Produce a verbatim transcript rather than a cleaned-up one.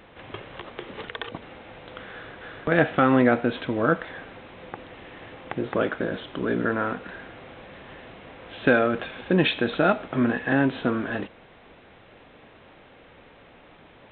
The way I finally got this to work is like this, believe it or not. So to finish this up, I'm going to add some adhesive.